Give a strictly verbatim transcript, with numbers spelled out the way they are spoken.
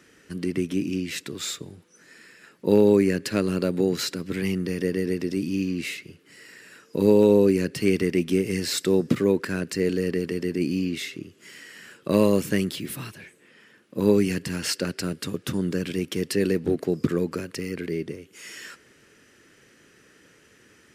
Didigi isto so. Oh ya talada bosta brende de de de de ishi. Oh ya te de de ge esto procate le de de de de ishi. Oh, thank you, Father. Oh ya tastata totunde rekete le boko procate rede.